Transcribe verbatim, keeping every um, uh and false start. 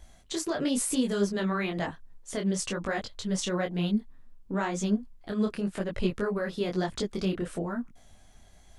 "Just let me see those memoranda," said Mister Brett to Mister Redmain, rising and looking for the paper where he had left it the day before.